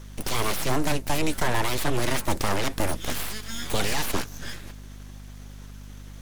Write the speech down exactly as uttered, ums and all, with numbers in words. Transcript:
Declaración del técnico Lorenzo muy respetable, pero pues curiosa.